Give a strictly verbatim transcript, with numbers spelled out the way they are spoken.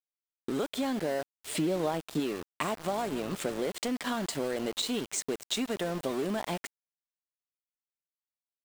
Look younger, feel like you. Add volume for lift and contour in the cheeks with Juvederm Voluma X.